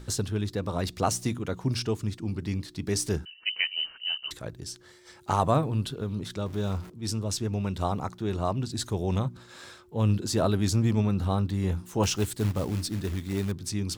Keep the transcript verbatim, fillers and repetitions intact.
dass natürlich der Bereich Plastik oder Kunststoff nicht unbedingt die beste Möglichkeit ist. Aber, und ähm, ich glaube, wir wissen, was wir momentan aktuell haben, das ist Corona. Und Sie alle wissen, wie momentan die Vorschriften bei uns in der Hygiene bzw.